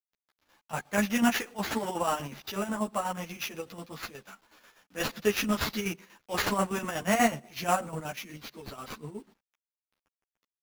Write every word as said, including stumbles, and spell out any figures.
A každé naše oslavování vtěleného Pána Ježíše do tohoto světa ve skutečnosti oslavujeme ne žádnou naši lidskou zásluhu,